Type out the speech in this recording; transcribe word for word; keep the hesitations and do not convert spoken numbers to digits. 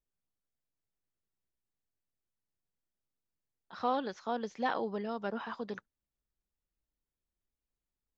خالص خالص لا، واللي هو بروح اخد